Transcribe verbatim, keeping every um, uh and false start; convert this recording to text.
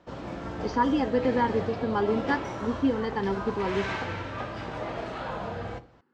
Esaldiak bete behar dituzten baldintzak wiki honetan aurkitu ahal dituzue.